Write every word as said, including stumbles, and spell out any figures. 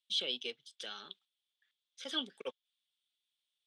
이게 진짜. 세상 부끄럽